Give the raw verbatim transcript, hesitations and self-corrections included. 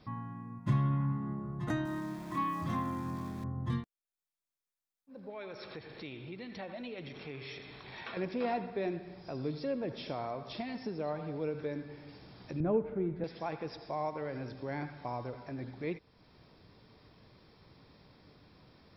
The boy was fifteen. He didn't have any education. And if he had been a legitimate child, chances are he would have been a notary just like his father and his grandfather and the great